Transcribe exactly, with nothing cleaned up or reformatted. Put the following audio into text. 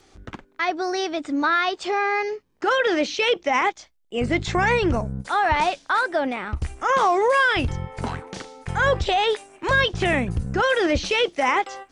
I believe it's my turn. Go to the shape that is a triangle. All right, I'll go now. All right. Okay, my turn. Go to the shape that